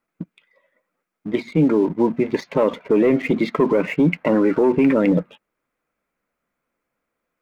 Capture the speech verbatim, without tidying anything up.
This single would be the start of a lengthy discography and revolving line-up.